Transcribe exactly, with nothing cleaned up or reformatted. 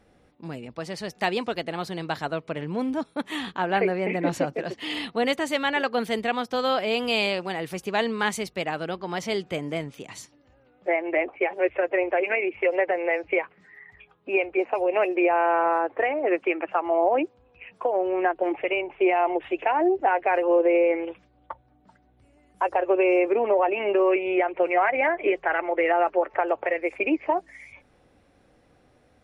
Muy bien, pues eso está bien porque tenemos un embajador por el mundo hablando bien de nosotros. Bueno, esta semana lo concentramos todo en eh, bueno, el festival más esperado, ¿no? Como es el Tendencias. Tendencias, nuestra treinta y una edición de Tendencias. Y empieza, bueno, el día tres, es decir, empezamos hoy, con una conferencia musical a cargo de a cargo de Bruno Galindo y Antonio Arias, y estará moderada por Carlos Pérez de Ciriza.